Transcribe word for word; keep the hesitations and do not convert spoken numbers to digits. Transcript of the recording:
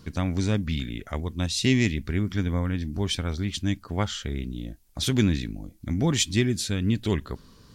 и там в изобилии, а вот на севере привыкли добавлять в борщ различные квашения, особенно зимой. Борщ делится не только